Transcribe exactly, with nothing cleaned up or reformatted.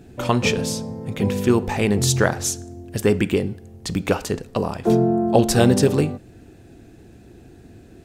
conscious, and can feel pain and stress as they begin to be gutted alive. Alternatively,